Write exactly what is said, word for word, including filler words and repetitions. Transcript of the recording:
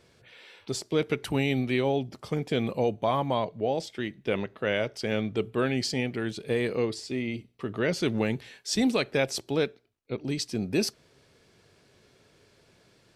The split between the old Clinton-Obama Wall Street Democrats and the Bernie Sanders A O C progressive wing seems like that split, at least in this